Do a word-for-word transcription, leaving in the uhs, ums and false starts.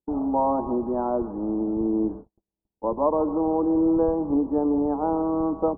الله بعزيز وبرزوا لله جميعا